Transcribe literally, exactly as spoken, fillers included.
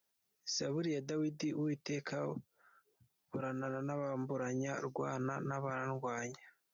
Zaburi ya Dawidi. Uwiteka burana n'abamburanya, rwana n'abandwanya.